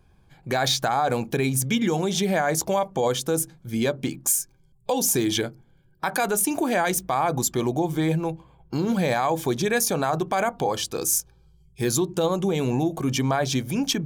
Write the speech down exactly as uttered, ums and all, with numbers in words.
Gastaram três bilhões de reais com apostas via Pix. Ou seja, a cada cinco reais pagos pelo governo, um real foi direcionado para apostas, resultando em um lucro de mais de vinte